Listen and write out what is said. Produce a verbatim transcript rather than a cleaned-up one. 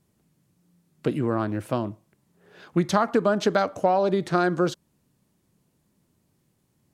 but you were on your phone. We talked a bunch about quality time versus